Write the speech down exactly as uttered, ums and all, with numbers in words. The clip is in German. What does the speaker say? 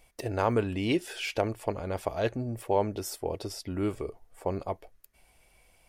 Der Name Lev stammt von einer veralteten Form des Wortes Löwe, von ab.